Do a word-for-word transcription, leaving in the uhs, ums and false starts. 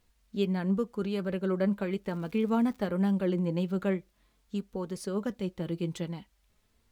என் அன்புக்குரியவர்களுடன் கழித்த மகிழ்வான தருணங்களின் நினைவுகள் இப்போது சோகத்தைத் தருகின்றன.